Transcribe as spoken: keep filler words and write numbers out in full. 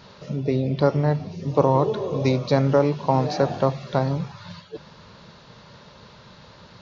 The Internet brought the general concept of time